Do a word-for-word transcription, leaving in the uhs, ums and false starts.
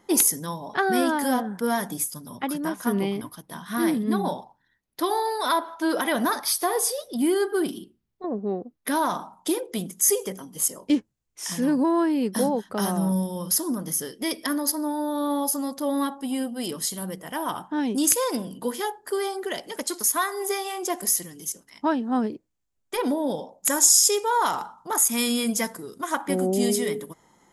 リスのメイクアッあプアーティストのあ、ありま方、す韓国のね。方、うはい、んうん。のトーンアップ、あれはな、下地 ユーブイ ほうほう。が原品でついてたんですよ。え、すあの、ごいあ、豪あ華。のーそうなんです。で、あの、その、そのトーンアップ ユーブイ を調べたら、はい。にせんごひゃくえんぐらい、なんかちょっとさんぜんえん弱するんですよね。はいはい。でも、雑誌は、まあせんえん弱、まあおはっぴゃくきゅうじゅうえんとか